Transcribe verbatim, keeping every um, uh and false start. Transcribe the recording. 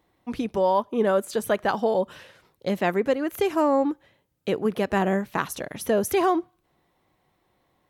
people, you know, it's just like that whole, if everybody would stay home, it would get better faster. So stay home.